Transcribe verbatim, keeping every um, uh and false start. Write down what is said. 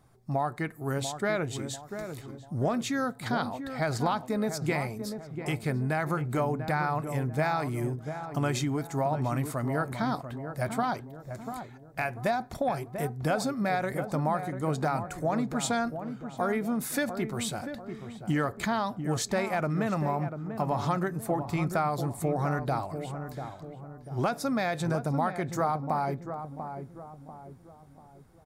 Market risk strategies. Once your account has locked in its gains, it can never go down in value unless you withdraw money from your account. That's right. At that point, it doesn't matter if the market goes down twenty percent or even fifty percent. Your account will stay at a minimum of one hundred fourteen thousand four hundred dollars. Let's imagine that the market dropped by